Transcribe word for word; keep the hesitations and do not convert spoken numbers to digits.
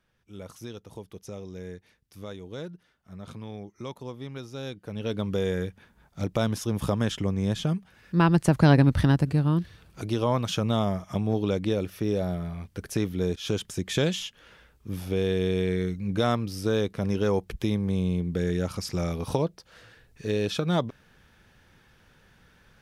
להחזיר את החוב תוצר לתוואי יורד. אנחנו לא קרובים לזה, כנראה גם ב-אלפיים עשרים וחמש לא נהיה שם. מה המצב כרגע מבחינת הגירעון? הגירעון השנה אמור להגיע לפי התקציב ל-שש נקודה שש, וגם זה כנראה אופטימי ביחס להערכות. שנה